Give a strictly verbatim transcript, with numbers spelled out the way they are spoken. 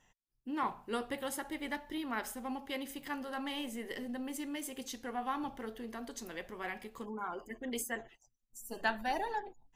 No, lo- perché lo sapevi da prima, stavamo pianificando da mesi, da mesi e mesi che ci provavamo, però tu intanto ci andavi a provare anche con un'altra, quindi se, se davvero la...